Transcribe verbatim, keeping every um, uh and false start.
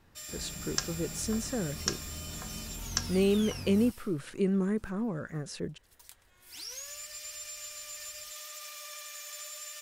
this proof of its sincerity. Name any proof in my power, answered